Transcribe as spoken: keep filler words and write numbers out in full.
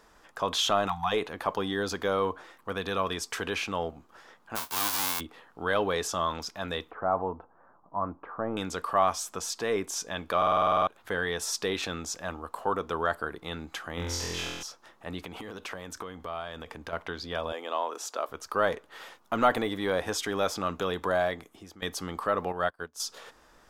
called Shine a Light a couple of years ago, where they did all these traditional kind of bluesy railway songs, and they traveled on trains across the states and got various stations and recorded the record in train stations. And you can hear the trains going by and the conductors yelling and all this stuff. It's great. I'm not going to give you a history lesson on Billy Bragg. He's made some incredible records.